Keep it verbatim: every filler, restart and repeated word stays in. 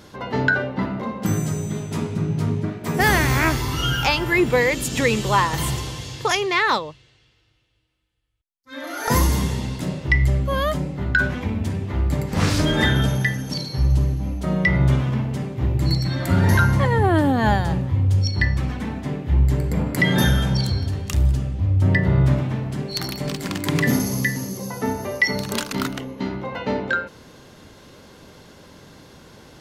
Angry Birds Dream Blast. Play now.